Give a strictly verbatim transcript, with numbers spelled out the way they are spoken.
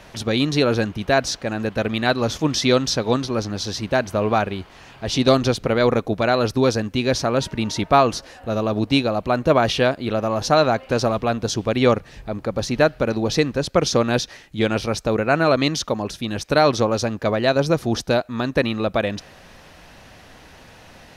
els veïns i les entitats que n'han determinat les funcions segons les necessitats del barri. Així doncs, es preveu recuperar les dues antigues sales principals, la de la botiga a la planta baixa i la de la sala d'actes a la planta superior, amb capacitat per a dues-centes persones i on es restauraran elements com els finestrals o les encavallades de fusta, mantenint l'aparença.